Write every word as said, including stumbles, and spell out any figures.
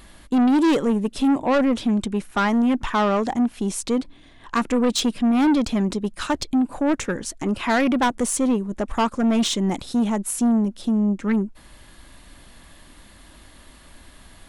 Immediately the king ordered him to be finely apparelled and feasted, after which he commanded him to be cut in quarters and carried about the city with the proclamation that he had seen the king drink.